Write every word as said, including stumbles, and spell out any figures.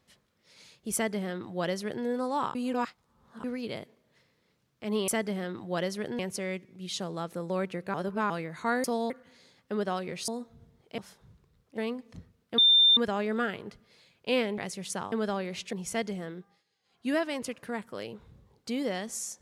He said to him, "What is written in the law? You read it." And he said to him, "What is written?" He answered, "You shall love the Lord your God with all your heart, soul, and with all your soul, and strength, and with all your mind, and as yourself, and with all your strength." He said to him, "You have answered correctly. Do this,